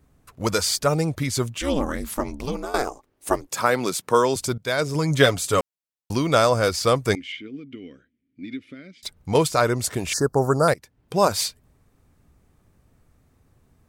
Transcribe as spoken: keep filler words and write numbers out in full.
with a stunning piece of jewelry from Blue Nile. From timeless pearls to dazzling gemstones, Blue Nile has something she'll adore. Need it fast? Most items can ship overnight. Plus,